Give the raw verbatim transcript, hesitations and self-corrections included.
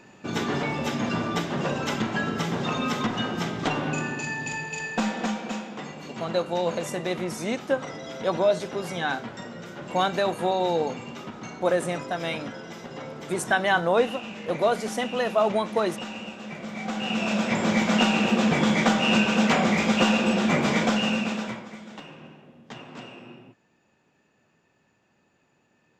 Quando eu vou receber visita, eu gosto de cozinhar. Quando eu vou, por exemplo, também visitar minha noiva, eu gosto de sempre levar alguma coisa.